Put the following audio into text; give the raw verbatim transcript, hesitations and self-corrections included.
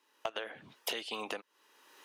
other taking them